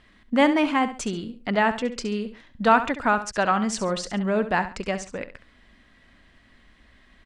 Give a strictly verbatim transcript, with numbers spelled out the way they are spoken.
Then they had tea, and after tea, Doctor Crofts got on his horse and rode back to Guestwick.